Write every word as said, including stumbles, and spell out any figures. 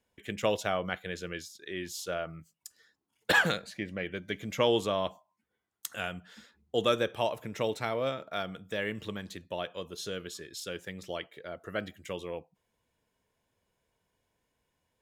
The control tower mechanism is is um, excuse me. The, the controls are, um, although they're part of Control Tower, um, they're implemented by other services. So things like uh, preventive controls are all